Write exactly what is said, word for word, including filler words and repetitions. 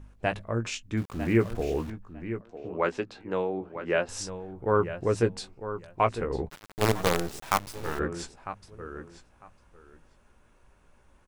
that Archduke Leopold, was it no, yes, or was it Otto, one of those Habsburgs?